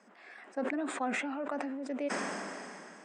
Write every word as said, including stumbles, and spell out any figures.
তো আপনারা ফর্সা হওয়ার কথা ভেবে যদি